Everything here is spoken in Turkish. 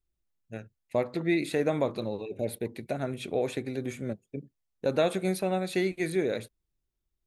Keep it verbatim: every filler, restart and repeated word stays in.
Evet. Farklı bir şeyden baktın olaya, perspektiften. Hani hiç o, o şekilde düşünmemiştim. Ya daha çok insanlar şeyi geziyor ya işte.